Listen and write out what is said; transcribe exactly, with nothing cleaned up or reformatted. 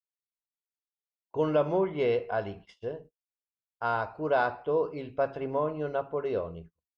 Con la moglie Alix ha curato il patrimonio napoleonico.